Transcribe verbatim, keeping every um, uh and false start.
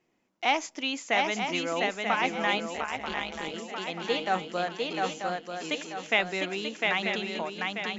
S three seven zero five nine six eight and date of birth date of birth sixth February nineteen forty.